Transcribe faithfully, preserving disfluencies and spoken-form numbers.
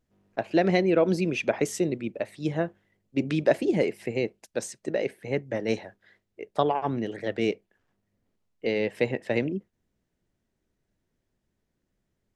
افلام هاني رمزي مش بحس ان بيبقى فيها بي- بيبقى فيها افيهات، بس بتبقى افيهات بلاهة طالعة من الغباء. آه، فاه- فاهمني؟